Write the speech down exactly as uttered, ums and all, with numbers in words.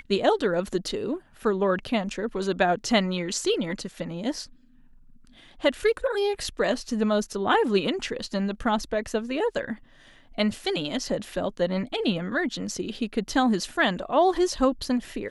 The elder of the two, for Lord Cantrip was about ten years senior to Phineas, had frequently expressed the most lively interest in the prospects of the other, and Phineas had felt that in any emergency he could tell his friend all his hopes and fears.